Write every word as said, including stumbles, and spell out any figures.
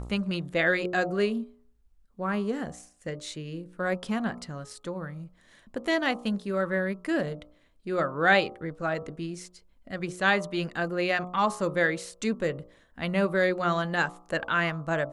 Think me very ugly?" "Why, yes," said she, "for I cannot tell a story. But then I think you are very good." "You are right," replied the beast. "And besides being ugly, I am also very stupid. I know very well enough that I am but a